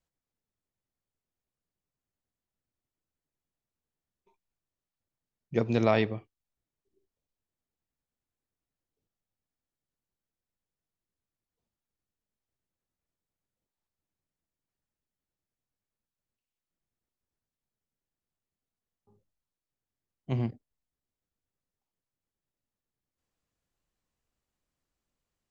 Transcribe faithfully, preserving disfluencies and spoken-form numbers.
يا ابن اللعيبة. مهم.